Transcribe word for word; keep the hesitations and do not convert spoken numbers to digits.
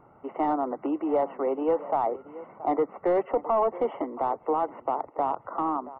be found on the B B S radio site and at spiritual politician dot blogspot dot com.